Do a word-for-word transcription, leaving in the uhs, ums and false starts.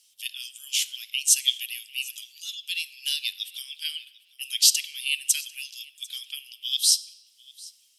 real short, like eight second video of me with a little bitty nugget of compound and like sticking my hand inside the wheel to put compound on the buffs.